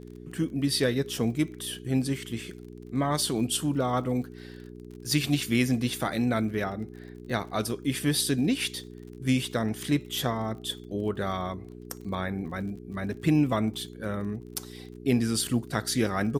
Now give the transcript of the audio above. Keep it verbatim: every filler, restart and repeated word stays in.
Typen, die es ja jetzt schon gibt, hinsichtlich Maße und Zuladung, sich nicht wesentlich verändern werden. Ja, also ich wüsste nicht, wie ich dann Flipchart oder mein, mein, meine Pinnwand ähm, in dieses Flugtaxi reinbekomme.